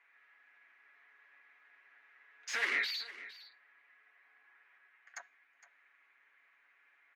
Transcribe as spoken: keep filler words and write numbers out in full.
seis.